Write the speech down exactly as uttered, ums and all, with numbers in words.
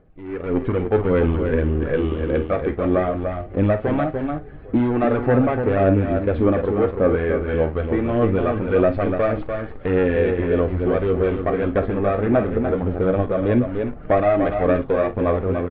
y reducir un poco el, el, el, el tráfico en la, en la zona, y una reforma que, han, que ha sido una propuesta de, de los vecinos, de, la, de las altas eh, y de los usuarios del Parque del Casino de la Reina, que tendremos este verano también para mejorar toda la zona de